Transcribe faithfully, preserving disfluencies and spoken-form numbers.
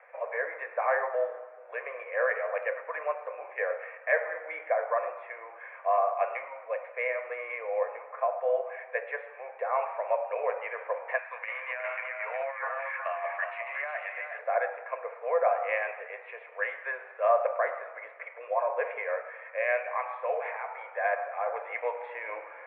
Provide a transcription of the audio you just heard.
a very desirable living area. Like, everybody wants to move here. Every week I run into uh, a new like family or a new couple that just moved down from up north, either from Pennsylvania, New York, uh, Virginia, and they decided to come to Florida, and it just raises uh, the prices because people want to live here. And I'm so happy that I was able to